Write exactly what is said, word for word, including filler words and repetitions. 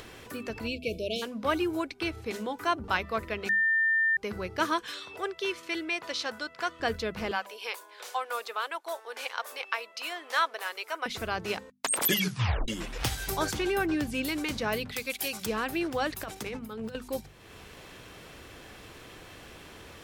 अपनी तकरीर के दौरान बॉलीवुड के फिल्मों का बायकॉट करने हुए कहा उनकी फिल्में तशद्दुद का कल्चर फैलाती हैं और नौजवानों को उन्हें अपने आइडियल ना बनाने का मशवरा दिया। ऑस्ट्रेलिया और न्यूजीलैंड में जारी क्रिकेट के ग्यारहवीं वर्ल्ड कप में मंगल को